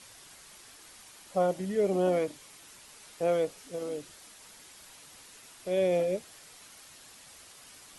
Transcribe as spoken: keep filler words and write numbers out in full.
Ha, biliyorum, evet. Evet, evet. Ee,